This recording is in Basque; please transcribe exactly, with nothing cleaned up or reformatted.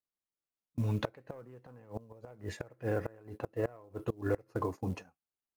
Muntaketa horietan egongo da gizarte errealitatea hobeto ulertzeko funtsa.